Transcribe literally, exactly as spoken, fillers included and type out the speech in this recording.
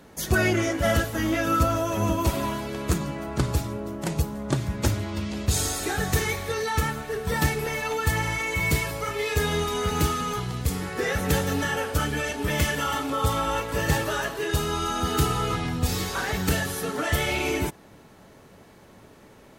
It's waiting there for you. It's gonna take a lot to drag me away from you. There's nothing that a hundred men or more could ever do. I bless the rain.